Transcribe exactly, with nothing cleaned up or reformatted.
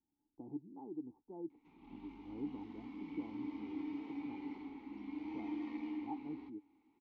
They had made a mistake and was no longer going through the plan. So, that makes you